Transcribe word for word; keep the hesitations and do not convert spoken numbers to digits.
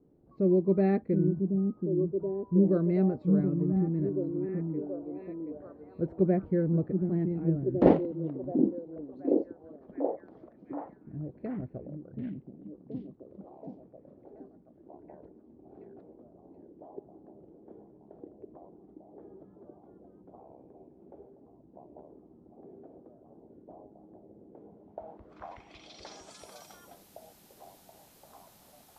So we'll go back and move our mammoths around in two minutes. Let's go back here and look at Plant Island. Oh, camera fell over. Yeah.